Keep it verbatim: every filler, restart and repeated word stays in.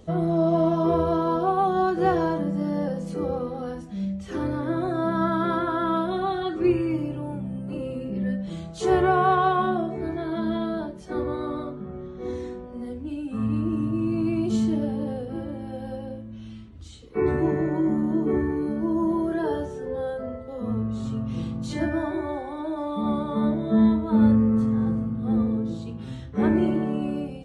O derde toaz تنم بیرون میره چراغ من تمام نمیشه چه دور از من باشی چه با من تنهاشی همین